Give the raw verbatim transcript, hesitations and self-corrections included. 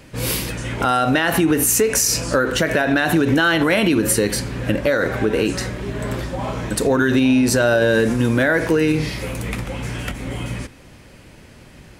Uh, Matthew with six, or check that, Matthew with nine, Randy with six, and Eric with eight. Let's order these uh, numerically.